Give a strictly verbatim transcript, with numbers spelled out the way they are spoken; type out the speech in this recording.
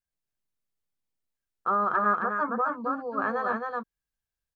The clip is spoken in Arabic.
اه انا انا عامه برضو انا لما